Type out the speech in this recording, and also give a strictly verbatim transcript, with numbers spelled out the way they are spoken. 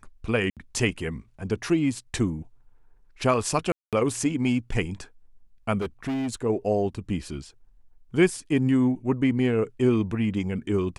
Plague take him, and the trees too. Shall such a fellow see me paint? And the trees go all to pieces. This in you would be mere ill-breeding and ill